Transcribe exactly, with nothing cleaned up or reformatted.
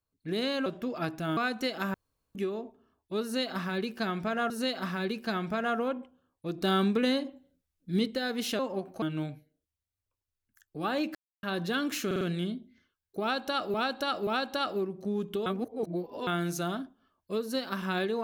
Reero kwate aha buryo oze ahari Kampala road otambure mita bishatu okukomaano. Wahika aha junction kwata oruguuto orukubanza oze ahari